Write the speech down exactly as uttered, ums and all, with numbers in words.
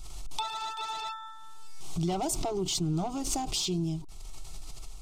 Для вас получено новое сообщение.